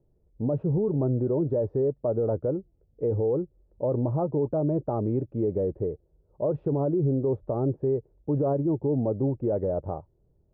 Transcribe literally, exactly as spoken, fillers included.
مشہور مندروں جیسے پدڑکل، ایہول اور مہاکوٹا میں تعمیر کیے گئے تھے اور شمالی ہندوستان سے پجاریوں کو مدعو کیا گیا تھا۔